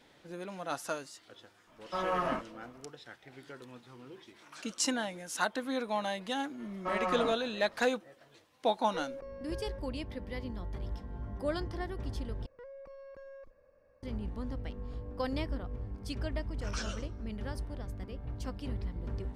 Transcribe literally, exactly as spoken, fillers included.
देबे मोर आशा अछि। अच्छा वर्ष मां गोटे सर्टिफिकेट मध्ये मिलुची किछि ना आज्ञा सर्टिफिकेट कोन आज्ञा मेडिकल गले लेखाई पकोना दो हज़ार बीस फेब्रुआरी नौ तारिख गोलंथरारो किछि लोक निर्बंध पाई कन्याघर चिकरडाकू जाउछा बेले मेंडराजपुर रास्ता रे छकी रहिला मृत्यु।